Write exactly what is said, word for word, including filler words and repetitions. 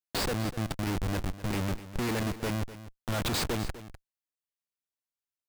said anything to me, they never made me feel anything, and I just think